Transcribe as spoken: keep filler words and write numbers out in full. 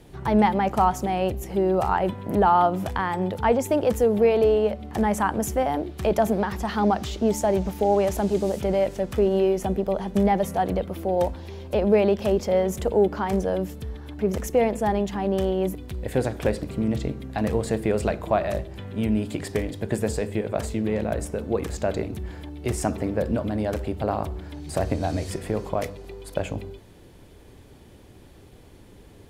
I met my classmates who I love, and I just think it's a really nice atmosphere. It doesn't matter how much you studied before. We have some people that did it for pre-U, some people that have never studied it before. It really caters to all kinds of previous experience learning Chinese. It feels like a close-knit community, and it also feels like quite a unique experience because there's so few of us. You realise that what you're studying is something that not many other people are, so I think that makes it feel quite special.